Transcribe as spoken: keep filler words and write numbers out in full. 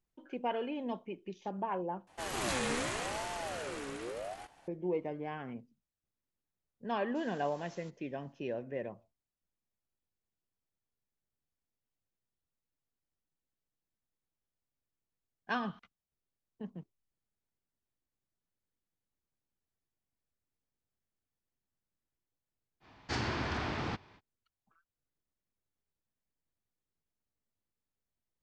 Tutti Parolin pi- Pizzaballa? Quei due italiani. No, e lui non l'avevo mai sentito anch'io, è vero. Ah,